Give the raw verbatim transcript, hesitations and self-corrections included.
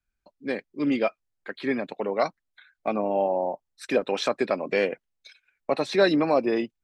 ね、海が、が綺麗なところが、あのー好きだとおっしゃってたので、私が今まで行っ